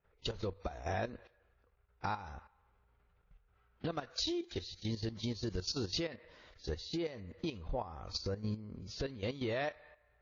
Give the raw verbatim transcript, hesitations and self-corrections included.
叫做本啊。那么机就是今生今世的示现，是现应化身因身言也。